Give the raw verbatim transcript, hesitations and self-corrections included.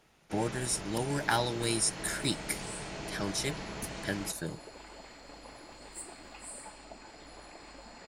It borders Lower Alloways Creek Township, Pennsville.